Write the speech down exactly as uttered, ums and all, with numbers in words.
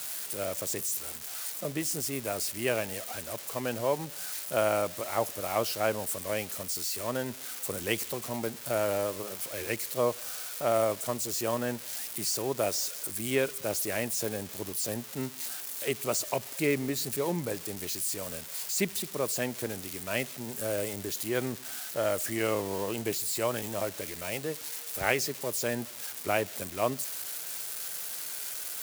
äh, versetzt werden. Dann wissen Sie, dass wir eine, ein Abkommen haben, äh, auch bei der Ausschreibung von neuen Konzessionen, von Elektrokonzessionen, äh, ist so, dass wir, dass die einzelnen Produzenten etwas abgeben müssen für Umweltinvestitionen. siebzig Prozent können die Gemeinden äh, investieren äh, für Investitionen innerhalb der Gemeinde, dreißig Prozent bleibt dem Land.